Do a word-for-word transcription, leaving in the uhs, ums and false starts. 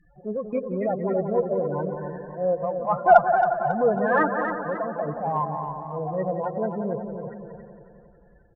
คุณก็คิดอย่างนี้แหละคุณเลยพูดไปอย่างนั้นเออเขาบอกสองหมื่นนะไม่ต้องใส่ซองเออไม่ทำร้ายเพื่อนที่